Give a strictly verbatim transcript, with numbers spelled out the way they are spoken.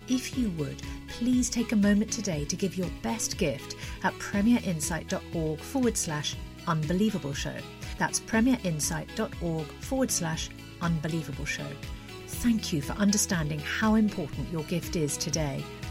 If you would, please take a moment today to give your best gift at premierinsight.org forward slash unbelievable show. That's premierinsight.org forward slash unbelievable show. Thank you for understanding how important your gift is today.